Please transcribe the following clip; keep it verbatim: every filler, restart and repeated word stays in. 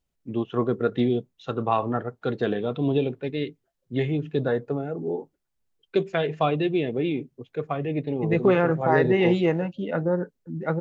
दूसरों के प्रति सद्भावना रख कर चलेगा, तो मुझे लगता है कि यही उसके दायित्व है। और वो उसके फा- फायदे भी हैं भाई, उसके फायदे कितने ये हो गए, तुम देखो उसके यार फायदे फायदे देखो। यही है ना कि अगर अगर